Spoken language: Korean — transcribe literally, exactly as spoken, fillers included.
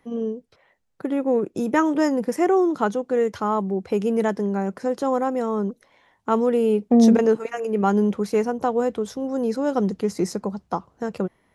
음, 그리고 입양된 그 새로운 가족을 다 뭐 백인이라든가 이렇게 설정을 하면 아무리 음, 주변에 동양인이 많은 도시에 산다고 해도 충분히 소외감 느낄 수 있을 것 같다 생각해보니까.